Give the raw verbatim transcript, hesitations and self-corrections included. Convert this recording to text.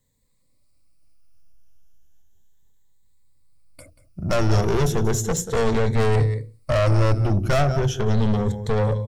Allora, io so questa storia che al duca piacevano molto